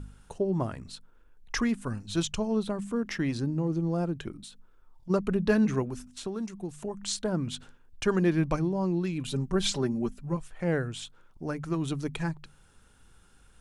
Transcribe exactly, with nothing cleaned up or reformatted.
coal mines, tree ferns as tall as our fir trees in northern latitudes, lepidodendra with cylindrical forked stems terminated by long leaves and bristling with rough hairs like those of the cactus.